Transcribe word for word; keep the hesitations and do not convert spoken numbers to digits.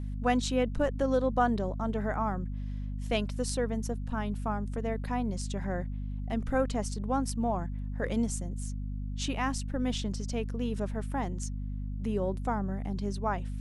when she had put the little bundle under her arm, thanked the servants of Pine Farm for their kindness to her, and protested once more her innocence, she asked permission to take leave of her friends, the old farmer and his wife.